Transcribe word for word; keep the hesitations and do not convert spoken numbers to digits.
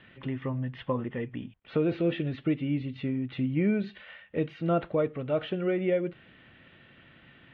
from its public I P. So this solution is pretty easy to, to use. It's not quite production ready, I would